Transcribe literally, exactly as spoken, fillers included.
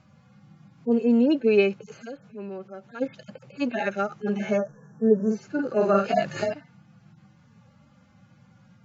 An inebriated healthcare motor punched a taxi driver on the head in the district of Calcutta.